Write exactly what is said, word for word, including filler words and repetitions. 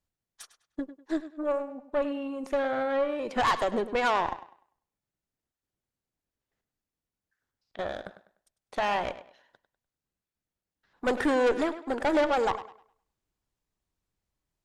ไม่ใช่เธออาจจะนึกไม่ออกเออใช่มันคือเรียกมันก็เรียกว่าหลอก